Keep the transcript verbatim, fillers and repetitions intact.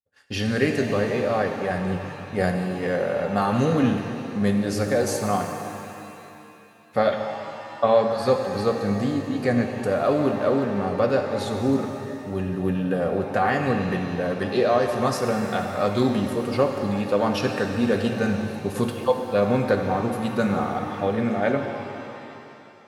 generated by إيه آي يعني يعني معمول من الذكاء الصناعي. ف آه بالضبط، بالضبط. دي دي كانت أول أول ما بدأ الظهور وال وال والتعامل بال بالإيه آي في مثلًا أ Adobe Photoshop، ودي طبعًا شركة كبيرة جدًا، وPhotoshop ده منتج معروف جدًا حوالين العالم.